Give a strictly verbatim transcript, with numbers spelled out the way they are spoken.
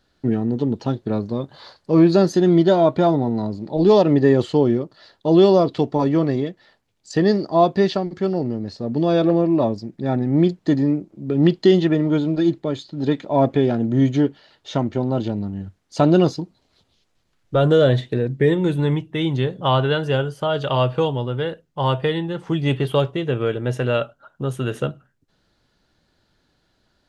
Anladın mı? Tank biraz daha. O yüzden senin mide A P alman lazım. Alıyorlar mide Yasuo'yu. Alıyorlar topa Yone'yi. Senin A P şampiyon olmuyor mesela. Bunu ayarlamaları lazım. Yani mid dediğin, mid deyince benim gözümde ilk başta direkt A P yani büyücü şampiyonlar canlanıyor. Sende nasıl? Bende de aynı şekilde. Benim gözümde mid deyince A D'den ziyade sadece A P olmalı ve A P'nin de full D P S olarak değil de böyle mesela nasıl desem